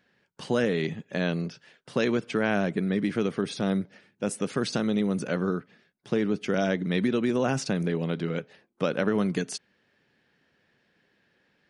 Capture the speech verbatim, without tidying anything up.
play and play with drag. And maybe for the first time, that's the first time anyone's ever played with drag. Maybe it'll be the last time they want to do it, but everyone gets